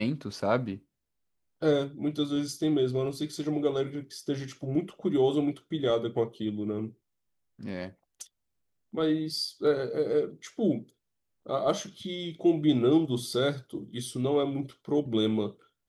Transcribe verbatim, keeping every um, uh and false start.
sabe? É, muitas vezes tem mesmo, a não ser que seja uma galera que esteja, tipo, muito curiosa, muito pilhada com aquilo, né? É. Mas, é, é, é, tipo, a- acho que combinando certo, isso não é muito problema.